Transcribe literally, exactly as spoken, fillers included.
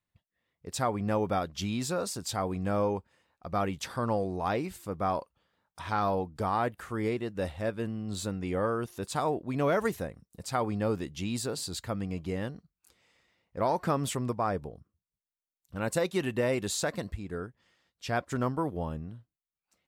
It's how we know about Jesus. It's how we know about eternal life, about how God created the heavens and the earth. It's how we know everything. It's how we know that Jesus is coming again. It all comes from the Bible. And I take you today to Second Peter chapter number one,